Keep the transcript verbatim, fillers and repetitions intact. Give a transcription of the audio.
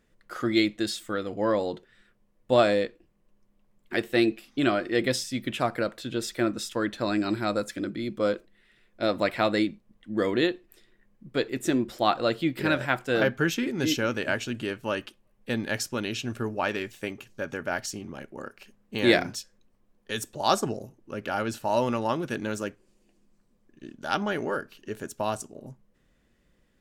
create this for the world. But I think, you know, I guess you could chalk it up to just kind of the storytelling on how that's going to be, but of uh, like how they wrote it. But it's implied, like you kind yeah. of have to. I appreciate in the you, show they actually give like an explanation for why they think that their vaccine might work, and yeah. it's plausible. Like I was following along with it, and I was like, that might work if it's possible.